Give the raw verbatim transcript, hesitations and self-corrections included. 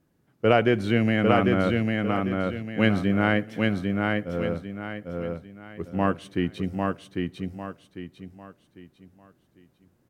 But I did zoom in. But on, I did uh, zoom in on uh, Wednesday night. Wednesday night. Uh, Wednesday night. Uh, Wednesday night. With Mark's teaching. Mark's teaching. Mark's teaching. Mark's teaching. Mark's teaching.